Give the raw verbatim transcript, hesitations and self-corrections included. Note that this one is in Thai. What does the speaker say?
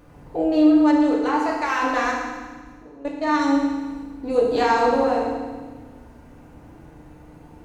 พรุ่งนี้มันวันหยุดราชการนะหรือยังหยุดยาวด้วย